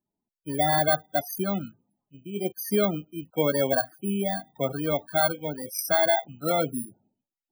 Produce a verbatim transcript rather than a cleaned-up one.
La adaptación, dirección y coreografía corrió a cargo de Sarah Brody.